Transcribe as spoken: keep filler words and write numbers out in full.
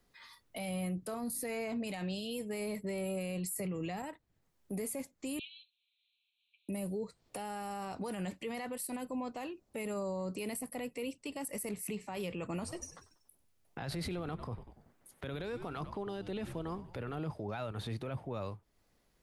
Eh, entonces, mira, a mí desde el celular, de ese estilo, me gusta, bueno, no es primera persona como tal, pero tiene esas características, es el Free Fire, ¿lo conoces? Ah, sí, sí lo conozco. Pero creo que conozco uno de teléfono, pero no lo he jugado. No sé si tú lo has jugado.